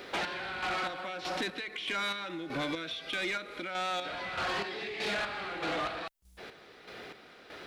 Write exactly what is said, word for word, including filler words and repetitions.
तपस्तितिक्षानुभवश्च यत्र